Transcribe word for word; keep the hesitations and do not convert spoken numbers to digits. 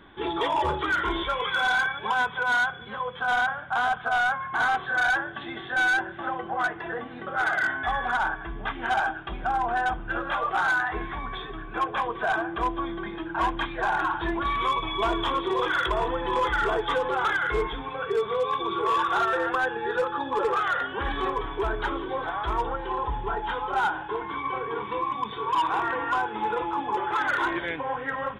It's going through. Showtime, my time, your time, our time, I shine, she shine, so bright that he blind. On high, we high, we all have the low eye. It's Gucci, no bow tie, no three piece, I'm P I. Which look like Christmas, my wing look like July. The jeweler is a loser, I think I need a cooler. Which look like Christmas, my wing look like July. The jeweler is a loser, I think I need a cooler. I keep on hearing